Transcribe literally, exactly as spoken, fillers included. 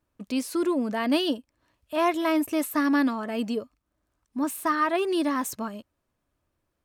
छुट्टी सुरु हुँदा नै एयरलाइन्सले सामान हराइदियो। म साह्रै निराश भएँ।